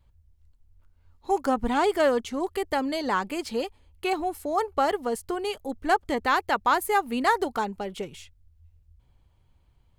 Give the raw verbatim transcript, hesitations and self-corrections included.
હું ગભરાઈ ગયો છું કે તમને લાગે છે કે હું ફોન પર વસ્તુની ઉપલબ્ધતા તપાસ્યા વિના દુકાન પર જઈશ.